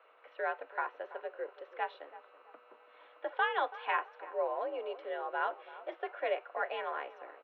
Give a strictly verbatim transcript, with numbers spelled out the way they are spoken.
throughout the process of a group discussion. The final task role you need to know about is the critic or analyzer.